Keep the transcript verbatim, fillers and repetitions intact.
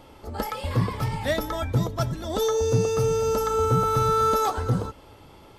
Motu Patlu